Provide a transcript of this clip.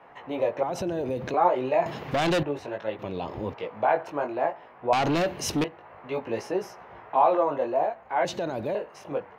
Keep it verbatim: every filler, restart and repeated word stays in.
நீங்கள் கிளாஸ்னு வைக்கலாம், இல்லை வேண்டட் டூஸ்னை ட்ரை பண்ணலாம். Okay, பேட்ஸ்மேனில் Warner, Smith, டியூப்ளெசிஸ். ஆல்ரவுண்டரில் ஆஷ்டன் அகர், ஸ்மித்.